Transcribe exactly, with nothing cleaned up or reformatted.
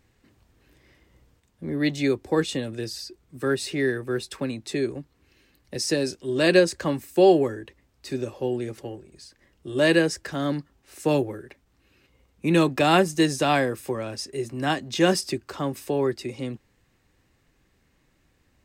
Let me read you a portion of this verse here, verse twenty-two. It says, let us come forward to the Holy of Holies. Let us come forward. You know, God's desire for us is not just to come forward to him,